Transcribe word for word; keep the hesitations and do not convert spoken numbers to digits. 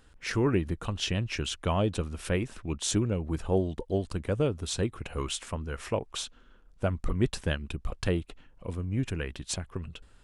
Surely the conscientious guides of the faith would sooner withhold altogether the sacred host from their flocks than permit them to partake of a mutilated sacrament.